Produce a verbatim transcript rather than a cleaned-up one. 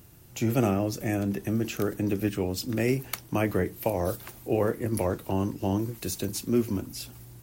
Juveniles and immature individuals may migrate far or embark on long-distance movements.